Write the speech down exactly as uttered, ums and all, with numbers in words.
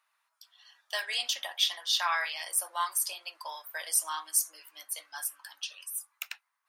The reintroduction of Sharia is a long-standing goal for Islamist movements in Muslim countries.